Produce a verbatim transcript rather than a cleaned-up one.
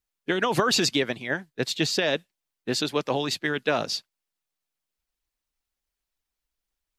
There are no verses given here. It's just said, this is what the Holy Spirit does.